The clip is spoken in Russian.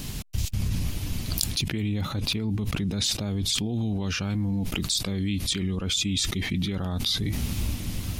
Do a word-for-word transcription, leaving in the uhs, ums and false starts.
Теперь я хотел бы предоставить слово уважаемому представителю Российской Федерации.